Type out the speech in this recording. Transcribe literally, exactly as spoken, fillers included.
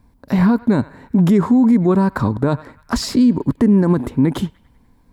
ꯑꯩꯍꯥꯛꯅ ꯒꯦꯍꯨꯒꯤ ꯕꯣꯔꯥꯈꯥꯎꯗ ꯑꯁꯤꯕ ꯎꯇꯤꯟ ꯑꯃ ꯊꯦꯡꯅꯈꯤ꯫